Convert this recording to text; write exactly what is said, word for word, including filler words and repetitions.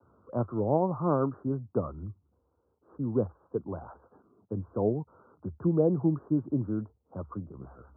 After all the harm she has done, she rests at last, and so the two men whom she has injured have forgiven her.